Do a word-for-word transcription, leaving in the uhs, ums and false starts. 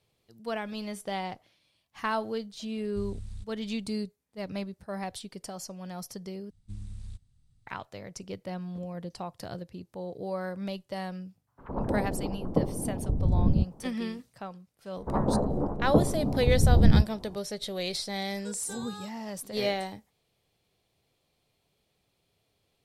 what I mean is that how would you, what did you do that maybe perhaps you could tell someone else to do out there to get them more to talk to other people or make them, perhaps they need the sense of belonging to mm-hmm. become, feel part of school? I would say put yourself in uncomfortable situations. Oh, yes. Yeah.